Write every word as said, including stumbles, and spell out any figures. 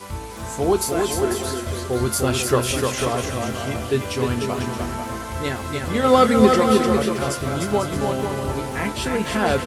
Forward slash forward slash drop subscribe and hit the join button. Now, if you're loving the drop subscribe custom, you want more, we actually have